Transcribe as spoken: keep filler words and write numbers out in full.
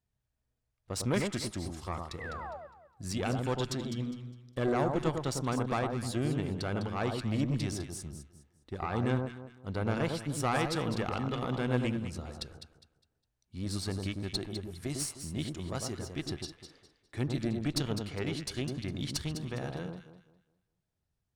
»Was möchtest du?« fragte er. Sie antwortete ihm, »Erlaube doch, dass meine beiden Söhne in deinem Reich neben dir sitzen, der eine an deiner rechten Seite und der andere an deiner linken Seite.« Jesus entgegnete, »Ihr wisst nicht, um was ihr da bittet. Könnt ihr den bitteren Kelch trinken, den ich trinken werde?«